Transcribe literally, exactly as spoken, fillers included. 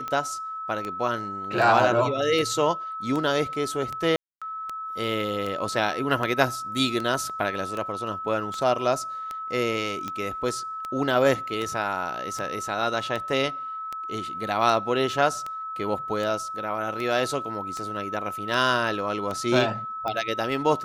para que puedan grabar claro. arriba de eso, y una vez que eso esté, eh, o sea, hay unas maquetas dignas para que las otras personas puedan usarlas, eh, y que después, una vez que esa, esa, esa data ya esté eh, grabada por ellas, que vos puedas grabar arriba de eso como quizás una guitarra final o algo así, sí. para que también vos